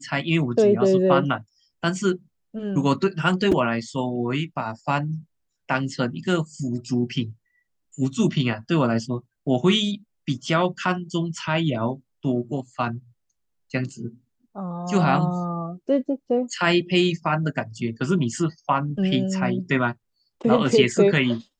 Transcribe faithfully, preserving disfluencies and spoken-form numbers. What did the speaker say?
菜，因为我主要是饭嘛。但是如果对它对我来说，我会把饭当成一个辅助品，辅助品啊，对我来说，我会比较看重菜肴多过饭，这样子，就好像哦，对对对菜配饭的感觉，可是你是饭配菜，嗯，对吧？然后而且对对对，是可以